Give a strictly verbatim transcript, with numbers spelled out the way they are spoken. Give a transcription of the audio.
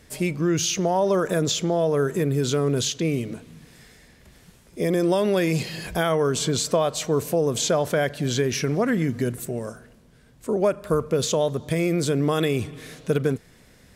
He grew smaller and smaller in his own esteem. And in lonely hours, his thoughts were full of self-accusation. What are you good for? For what purpose? All the pains and money that have been